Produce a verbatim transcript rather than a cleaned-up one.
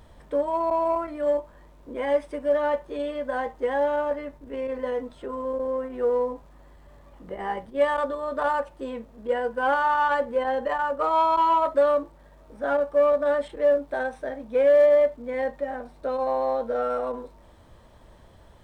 Тою не сгратила терпеленчую. Бядеду да к тебе гадя бягодом, Закона święta sergietnie piastodom.